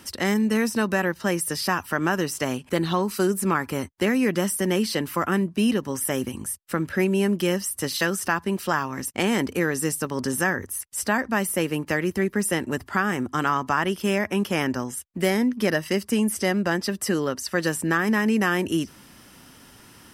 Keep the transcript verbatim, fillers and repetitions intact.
And there's no better place to shop for Mother's Day than Whole Foods Market. They're your destination for unbeatable savings, from premium gifts to show-stopping flowers and irresistible desserts. Start by saving thirty-three percent with Prime on all body care and candles. Then get a fifteen-stem bunch of tulips for just nine ninety-nine each.